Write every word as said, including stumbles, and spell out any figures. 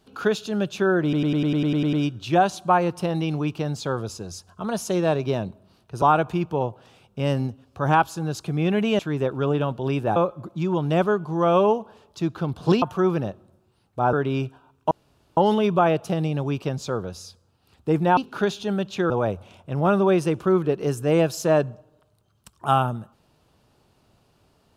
Christian maturity just by attending weekend services. I'm going to say that again because a lot of people in perhaps in this community that really don't believe that. You will never grow to complete proving it by maturity only by attending a weekend service. They've now Christian maturity way, and one of the ways they proved it is they have said, um,